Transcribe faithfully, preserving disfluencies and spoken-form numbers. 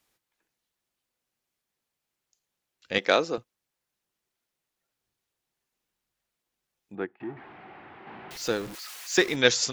É em casa? Daqui? Certo. Sim, e neste,